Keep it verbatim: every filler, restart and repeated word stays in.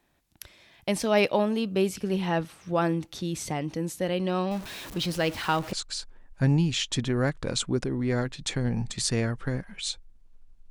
And so I only basically have one key sentence that I know, which is like, how can... a niche to direct us whither we are to turn to say our prayers.